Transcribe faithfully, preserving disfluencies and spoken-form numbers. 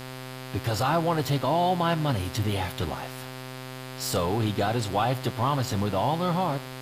because I want to take all my money to the afterlife. So he got his wife to promise him with all her heart